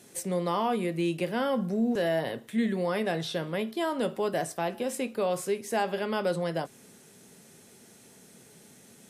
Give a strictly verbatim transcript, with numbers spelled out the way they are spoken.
Sinon, nord, il y a des grands bouts euh, plus loin dans le chemin qu'il n'y en a pas d'asphalte, que c'est cassé, que ça a vraiment besoin d'amour.